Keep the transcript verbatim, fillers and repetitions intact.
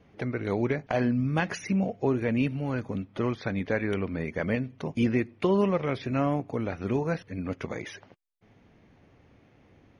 esta envergadura al máximo organismo de control sanitario de los medicamentos y de todo lo relacionado con las drogas en nuestro país.